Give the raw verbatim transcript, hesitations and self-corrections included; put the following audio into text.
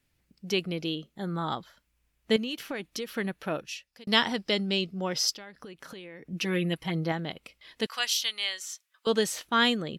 dignity, and love. The need for a different approach could not have been made more starkly clear during the pandemic. The question is, will this finally